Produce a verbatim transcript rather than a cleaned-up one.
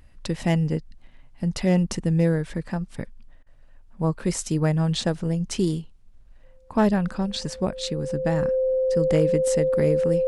defended, and turned to the mirror for comfort, while Christy went on shoveling tea, quite unconscious what she was about, till David said gravely,